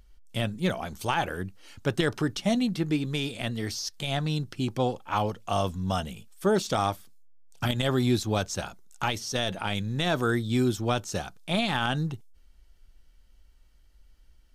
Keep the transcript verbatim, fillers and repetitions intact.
And, you know, I'm flattered, but they're pretending to be me and they're scamming people out of money. First off, I never use WhatsApp. I said I never use WhatsApp. And